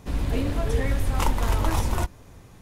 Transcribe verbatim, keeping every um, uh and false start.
Are you what Terry was talking about?